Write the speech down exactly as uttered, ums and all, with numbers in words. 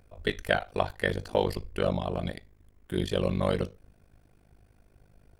pitkälahkeiset housut työmaalla, niin kyllä siellä on noidut